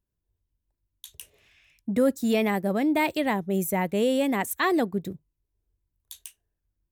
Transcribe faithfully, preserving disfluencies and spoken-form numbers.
Doki yana gaban da'ira mai zagaye yana tsala gudu.